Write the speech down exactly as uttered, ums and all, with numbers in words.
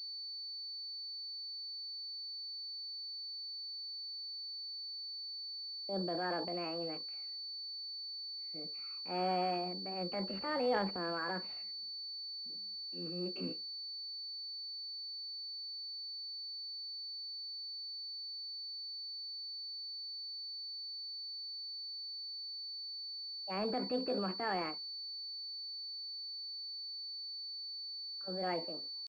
طب بقى ربنا يعينك. آه ب- انت بتشتغل ايه اصلا؟ ما اعرفش. يعني انت بتكتب محتوى يعني؟ كوبي رايتنج.